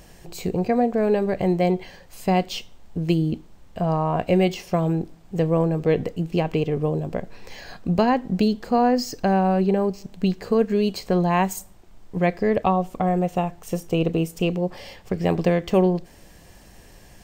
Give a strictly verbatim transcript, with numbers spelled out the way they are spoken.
to increment row number and then fetch the uh, image from the row number, the, the updated row number. But because uh, you know, we could reach the last record of our M S Access database table, for example, there are total